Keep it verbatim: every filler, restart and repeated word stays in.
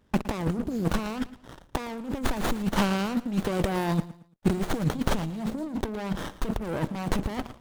เต่าหรือเปล่าคะเต่านี่เป็นสัตว์สี่ขามีกระดองหรือส่วนที่แข็งอย่างหุ้มตัวจะโผล่ออกมาเฉพาะ